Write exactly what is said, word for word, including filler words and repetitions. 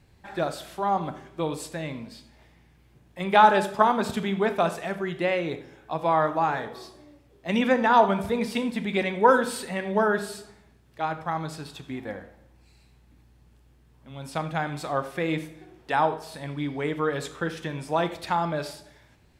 us from those things. And God has promised to be with us every day of our lives. And even now, when things seem to be getting worse and worse, God promises to be there. And when sometimes our faith doubts and we waver as Christians, like Thomas,